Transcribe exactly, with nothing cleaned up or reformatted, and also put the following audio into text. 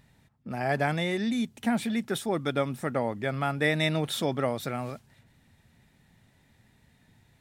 Nej, den är lite, kanske lite svårbedömd för dagen, men den är nog så bra så den...